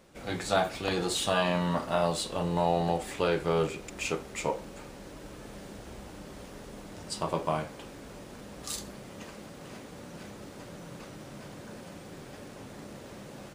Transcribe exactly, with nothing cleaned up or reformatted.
Exactly the same as a normal flavoured chip chop. Let's have a bite.